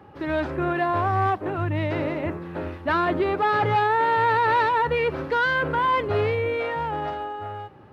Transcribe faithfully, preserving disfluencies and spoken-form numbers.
Nuestros corazones la llevaré.